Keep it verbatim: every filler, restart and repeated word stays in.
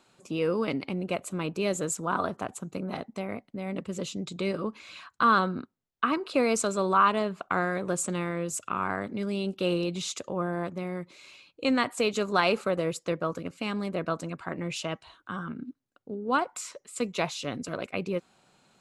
you and and get some ideas as well if that's something that they're they're in a position to do. Um, I'm curious, as a lot of our listeners are newly engaged or they're in that stage of life where there's they're building a family, they're building a partnership. Um, what suggestions or like ideas